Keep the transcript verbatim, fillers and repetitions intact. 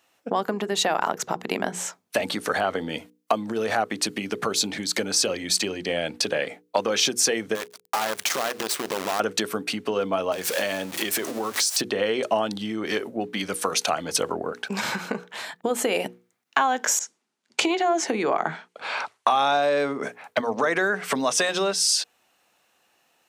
Welcome to the show, Alex Pappademas. Thank you for having me. I'm really happy to be the person who's going to sell you Steely Dan today. Although I should say that I have tried this with a lot of different people in my life, and if it works today on you, it will be the first time it's ever worked. We'll see. Alex, can you tell us who you are? I am a writer from Los Angeles.